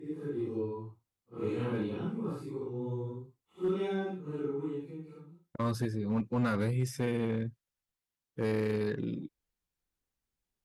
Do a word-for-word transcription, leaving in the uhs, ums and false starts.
digo, algo así como tutorial, no lo voy a entender. No, sí, sí, un, una vez hice eh, el,